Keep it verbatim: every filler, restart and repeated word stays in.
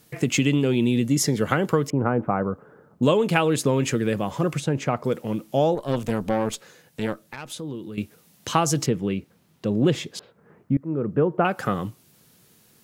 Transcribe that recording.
that you didn't know you needed. These things are high in protein, high in fiber, low in calories, low in sugar. They have one hundred percent chocolate on all of their bars. They are absolutely, positively delicious. You can go to built dot com,